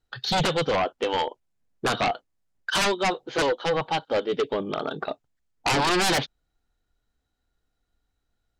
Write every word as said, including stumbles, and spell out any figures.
聞いたことはあっても、なんか、顔が、そう、顔がパッとは出てこんな、なんか。あ、まだ